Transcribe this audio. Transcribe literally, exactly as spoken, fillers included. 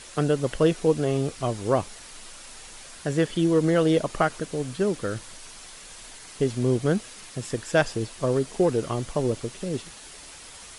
under the playful name of Rough, as if he were merely a practical joker. His movements and successes are recorded on public occasions.